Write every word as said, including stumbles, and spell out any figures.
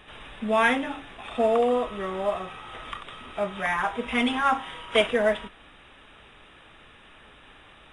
one whole roll of, of wrap, depending how thick your horse is.